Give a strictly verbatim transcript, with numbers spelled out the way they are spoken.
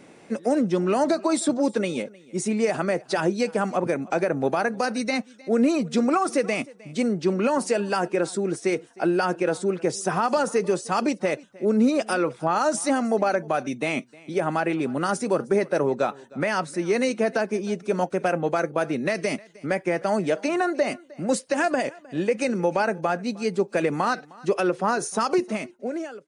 उन जुमलों का कोई सबूत नहीं है। इसीलिए हमें चाहिए कि हम अगर अगर मुबारकबादी दें उन्हीं जुमलों से दें जिन जुमलों से अल्लाह के रसूल से अल्लाह के रसूल के सहाबा से जो साबित है, उन्हीं अल्फाज से हम मुबारकबादी दें। ये हमारे लिए मुनासिब और बेहतर होगा। मैं आपसे ये नहीं कहता कि ईद के मौके पर मुबारकबादी न दें, मैं कहता हूं यकीनन दें, मुस्तहब है, लेकिन मुबारकबादी के जो कलिमात, जो अल्फाज साबित हैं, उन्हीं